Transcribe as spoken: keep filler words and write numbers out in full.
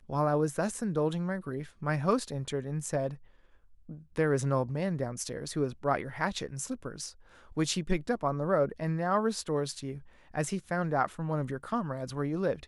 While I was thus indulging my grief, my host entered and said, "There is an old man downstairs who has brought your hatchet and slippers, which he picked up on the road and now restores to you, as he found out from one of your comrades where you lived.